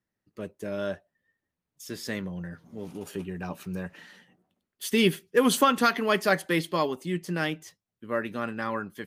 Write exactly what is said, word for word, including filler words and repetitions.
but uh, it's the same owner. We'll we'll figure it out from there. Steve, it was fun talking White Sox baseball with you tonight. We've already gone an hour and